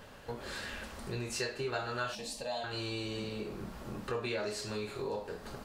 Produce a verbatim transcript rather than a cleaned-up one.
Inicijativa na našoj strani, probijali smo ih opet.